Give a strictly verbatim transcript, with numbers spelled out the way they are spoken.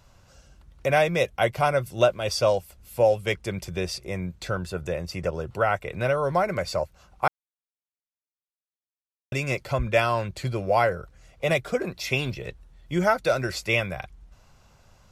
And I admit, I kind of let myself fall victim to this in terms of the N C double A bracket. And then I reminded myself, I'm letting it come down to the wire. And I couldn't change it. You have to understand that.